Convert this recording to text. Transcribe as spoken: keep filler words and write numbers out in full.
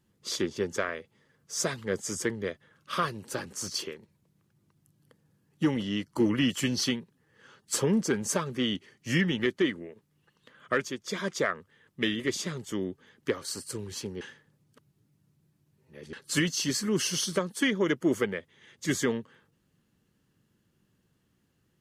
显现在善恶之争的悍战之前，用以鼓励军心，重整上帝渔民的队伍，而且嘉奖每一个向主表示忠心的。至于启示录十四章最后的部分呢，就是用